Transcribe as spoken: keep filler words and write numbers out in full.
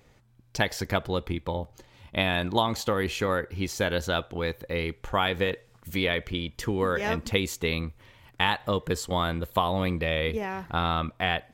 texts a couple of people. And long story short, he set us up with a private V I P tour yep. and tasting at Opus One the following day yeah. um, at